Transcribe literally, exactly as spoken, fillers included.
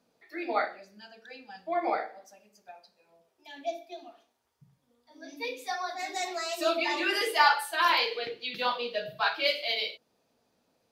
Three more. There's another green one. Four more. Looks like it's about to go. No, just two more. It looks like someone's landing. So if you do this outside, when you don't need the bucket and it